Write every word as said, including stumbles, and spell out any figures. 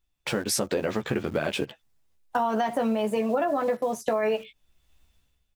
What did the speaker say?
turned to something I never could have imagined. Oh, that's amazing. What a wonderful story.